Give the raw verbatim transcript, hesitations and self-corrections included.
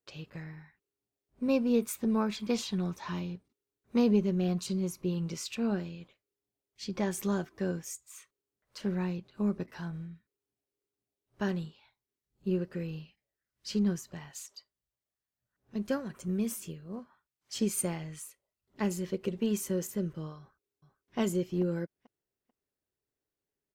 taker. Maybe it's the more traditional type. Maybe the mansion is being destroyed. She does love ghosts, to write or become. Bunny, you agree. She knows best. I don't want to miss you, she says, as if it could be so simple, as if you are